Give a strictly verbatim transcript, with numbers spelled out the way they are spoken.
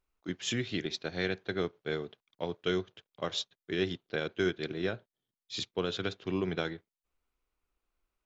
Kui psüühiliste häiretega õppejõud, autojuht, arst või ehitaja tööd ei leia, siis pole sellest hullu midagi.